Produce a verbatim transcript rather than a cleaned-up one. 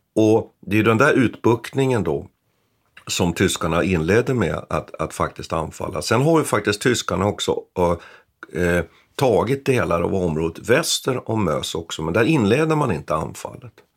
Och det är den där utbuktningen då som tyskarna inledde med att, att faktiskt anfalla. Sen har ju faktiskt tyskarna också äh, tagit delar av området väster om Mös också, men där inleder man inte anfallet.